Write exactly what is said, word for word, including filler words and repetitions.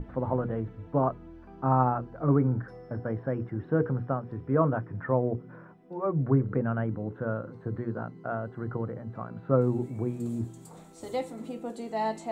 for the holidays, but uh, owing, as they say, to circumstances beyond our control, we've been unable to, to do that, uh, to record it in time. So we... So different people do their